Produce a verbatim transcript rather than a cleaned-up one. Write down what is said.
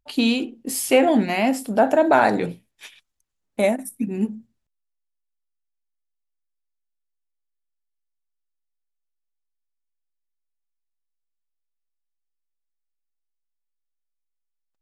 que ser honesto dá trabalho. É assim.